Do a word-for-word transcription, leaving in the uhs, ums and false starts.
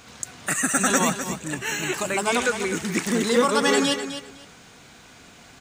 Ang dalawa. Nag-libor kami ng ngit.